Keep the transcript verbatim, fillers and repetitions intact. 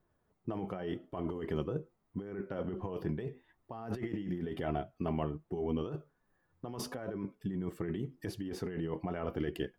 നമുക്കായി പങ്കുവയ്ക്കുന്നത് വേറിട്ട വിഭവത്തിൻ്റെ പാചക രീതിയിലേക്കാണ് നമ്മൾ പോകുന്നത്. നമസ്കാരം, Linu Freddy, S B S radio മലയാളത്തിലേക്ക്